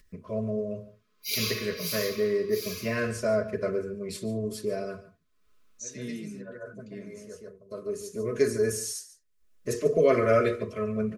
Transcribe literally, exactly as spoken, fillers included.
incómodo, gente que se pasa de, de, de confianza, que tal vez es muy sucia. Es Sí, difícil hallar que convivencia, tal vez. Yo creo que es, es, es poco valorable encontrar un buen